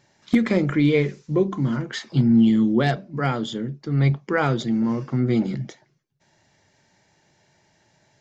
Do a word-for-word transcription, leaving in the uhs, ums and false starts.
You can create bookmarks in New Web Browser to make browsing more convenient.